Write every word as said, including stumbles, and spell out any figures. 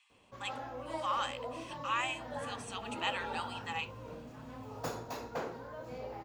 Like, move on. I will feel so much better knowing that I